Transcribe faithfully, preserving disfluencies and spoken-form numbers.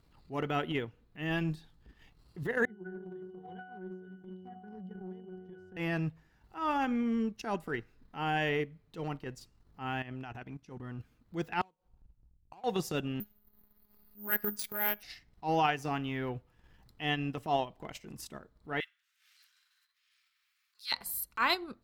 What about you? And very rarely, for whatever reason, you can't really get away with just saying, oh, I'm child-free. I don't want kids. I'm not having children. Without all of a sudden, record scratch, all eyes on you, and the follow-up questions start, right? Yes. I'm